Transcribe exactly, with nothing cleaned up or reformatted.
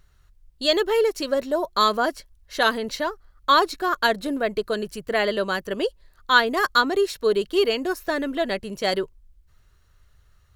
ఎనభైల చివర్లో ఆవాజ్, షాహెన్షా, ఆజ్ కా అర్జున్ వంటి కొన్ని చిత్రాలలో మాత్రమే ఆయన అమరీష్ పూరికి రెండో స్థానంలో నటించారు.